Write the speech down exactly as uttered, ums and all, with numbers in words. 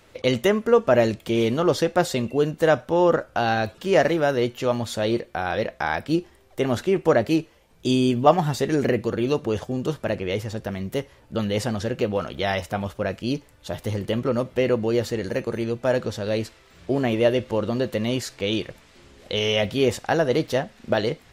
El templo, para el que no lo sepa, se encuentra por aquí arriba. De hecho, vamos a ir a ver aquí. Tenemos que ir por aquí y vamos a hacer el recorrido pues juntos para que veáis exactamente dónde es, a no ser que, bueno, ya estamos por aquí. O sea, este es el templo, ¿no? Pero voy a hacer el recorrido para que os hagáis una idea de por dónde tenéis que ir. Eh, aquí es a la derecha, ¿vale?